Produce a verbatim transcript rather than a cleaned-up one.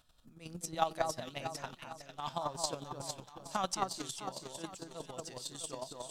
名字要改成美产品，然后是有那个他要解释说，就是朱克伯解释说，